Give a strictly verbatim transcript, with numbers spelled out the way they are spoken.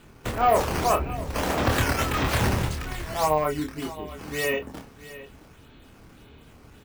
No, fuck. Oh, you piece of shit.